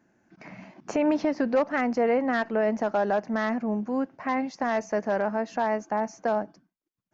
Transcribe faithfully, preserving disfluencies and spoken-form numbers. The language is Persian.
تیمی که تو دو پنجره نقل و انتقالات محروم بود، پنج تا از ستاره‌هاش رو از دست داد.